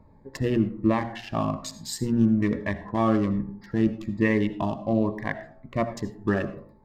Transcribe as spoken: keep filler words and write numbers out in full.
Red-tailed black sharks seen in the aquarium trade today are all ca captive bred.